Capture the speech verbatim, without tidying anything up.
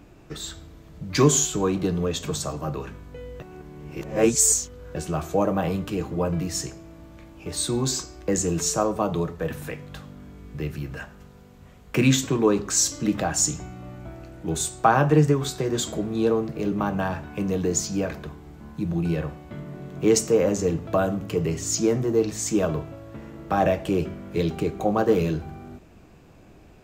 Yo soy de nuestro Salvador. Es la forma en que Juan dice, Jesús es el Salvador perfecto de vida. Cristo lo explica así. Los padres de ustedes comieron el maná en el desierto y murieron. Este es el pan que desciende del cielo para que el que coma de él